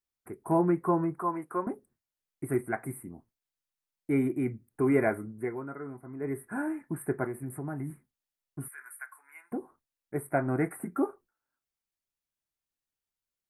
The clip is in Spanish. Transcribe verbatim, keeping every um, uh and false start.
que come y come y come y come y soy flaquísimo. Y, y tuvieras, llego a una reunión familiar y es, ¡ay! Usted parece un somalí. ¿Usted no está comiendo? ¿Está anoréxico?